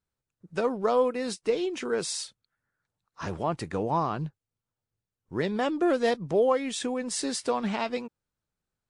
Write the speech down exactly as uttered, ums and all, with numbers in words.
The road is dangerous." "I want to go on." "Remember that boys who insist on having